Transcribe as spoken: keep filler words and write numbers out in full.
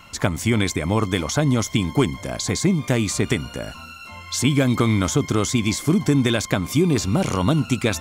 Canciones de amor de los años cincuenta, sesenta y setenta. Sigan con nosotros y disfruten de las canciones más románticas